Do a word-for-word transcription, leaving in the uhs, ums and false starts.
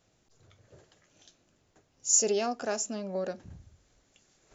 сериал красные горы